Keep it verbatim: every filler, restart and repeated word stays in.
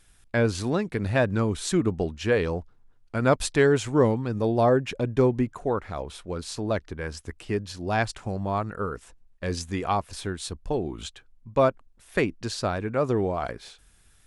As Lincoln had no suitable jail, an upstairs room in the large adobe courthouse was selected as the kid's last home on earth, as the officers supposed, but fate decided otherwise.